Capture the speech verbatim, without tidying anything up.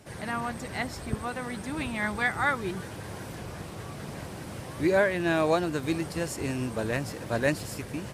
And I want to ask you, what are we doing here? Where are we? We are in uh, one of the villages in Valencia, Valencia City.